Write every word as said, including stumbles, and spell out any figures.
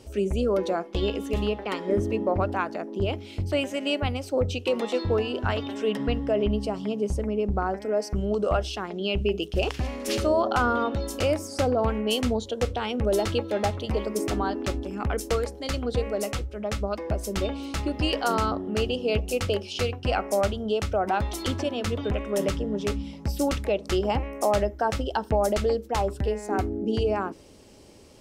Frizzy हो जाती है, इसके लिए टैंगल्स भी बहुत आ जाती है। सो इसीलिए मैंने सोची कि मुझे कोई एक ट्रीटमेंट कर लेनी चाहिए जिससे मेरे बाल थोड़ा स्मूथ और शाइनियर भी दिखे। सो इस सैलून में मोस्ट ऑफ द टाइम वला के प्रोडक्ट ही ये लोग इस्तेमाल करते हैं और पर्सनली मुझे वला के प्रोडक्ट बहुत पसंद है क्योंकि uh, मेरे हेयर के टेक्सचर के अकॉर्डिंग ये product each and every product वला की मुझे सूट करती है और काफ़ी अफोर्डेबल प्राइस के साथ भी ये